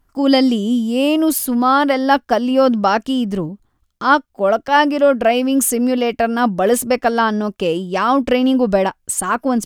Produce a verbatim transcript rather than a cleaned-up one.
ಸ್ಕೂಲಲ್ಲಿ ಏನೂ ಸುಮಾರೆಲ್ಲ ಕಲಿಯೋದ್ ಬಾಕಿ ಇದ್ರೂ ಆ ಕೊಳಕಾಗಿರೋ ಡ್ರೈವಿಂಗ್ ಸಿಮ್ಯುಲೇಟರ್‌ನ ಬಳಸ್ಬೇಕಲ್ಲ ಅನ್ನೋಕೆ ಯಾವ್ ಟ್ರೈನಿಂಗೂ ಬೇಡ, ಸಾಕು ಅನ್ಸ್‌ಬಿಟ್ಟಿದೆ.